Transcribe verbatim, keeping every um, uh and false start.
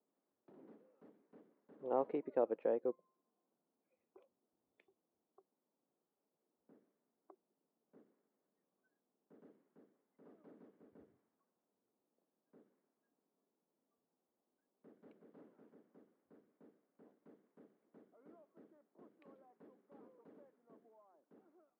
I'll keep you covered, Jacob.